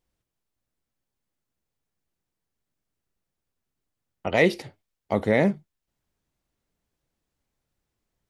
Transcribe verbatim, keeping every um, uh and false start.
Recht? Okay.